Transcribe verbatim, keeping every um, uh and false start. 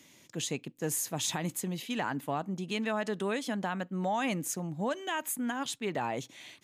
geschickt. Gibt es wahrscheinlich ziemlich viele Antworten. Die gehen wir heute durch und damit moin zum hundertsten Nachspieldeich.